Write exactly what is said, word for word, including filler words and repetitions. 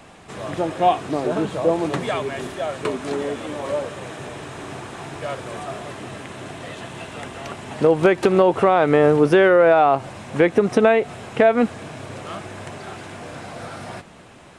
He's on cop. No, he's just filming. You'll be out, man. You'll be out. You'll be out. No victim, no crime, man. Was there a uh, victim tonight, Kevin?